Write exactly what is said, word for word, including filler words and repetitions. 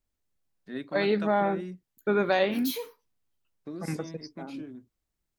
E aí, como é Oi, que tá por Ivan, aí? tudo bem? Tudo Como sim, você e está? contigo?